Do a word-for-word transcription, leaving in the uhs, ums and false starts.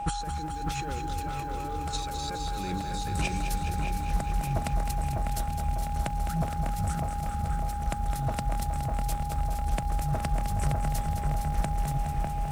Second show download successfully message.